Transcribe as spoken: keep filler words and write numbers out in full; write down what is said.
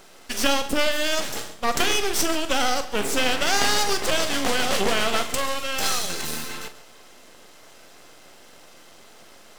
Jumping, my baby showed up and said I would tell you well, well, I'm going out.